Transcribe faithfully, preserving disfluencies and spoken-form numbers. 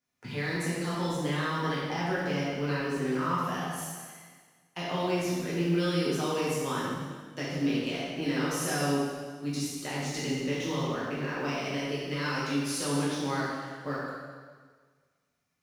parents and couples now than I ever did when I was in an office. I always I mean, really, it was always one that could make it, you know? So we just I just did individual work in that way, and I think now I do so much more work